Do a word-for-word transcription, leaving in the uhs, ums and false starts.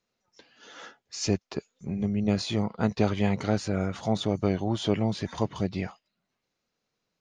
Cette nomination intervient grâce à François Bayrou selon ses propres dires.